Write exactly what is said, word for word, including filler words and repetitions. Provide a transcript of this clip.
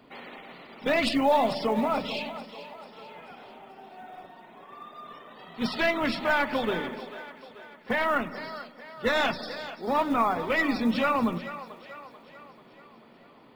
Thank you all so much. Distinguished faculty, parents, guests, alumni, ladies and gentlemen,